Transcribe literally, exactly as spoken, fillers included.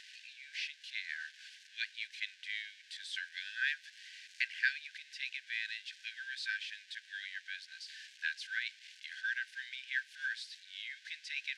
You should care what you can do to survive and how you can take advantage of a recession to grow your business. That's right, you heard it from me here first. You can take